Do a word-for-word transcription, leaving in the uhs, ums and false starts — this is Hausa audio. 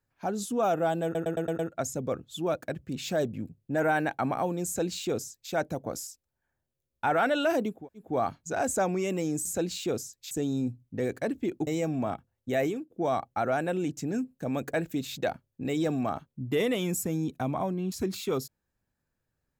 har zuwa ranar Asabar zuwa ƙarfe sha biyu na rana a ma'aunin Celsius sha takwas. A ranar Lahadi kuwa za a samu yanayin Celsius sanyi daga ƙarfe uku na yamma, yayin kuwa a ranar Litinin kamar ƙarfe shida na yamma da yanayin sanyi a ma'aunin Celsius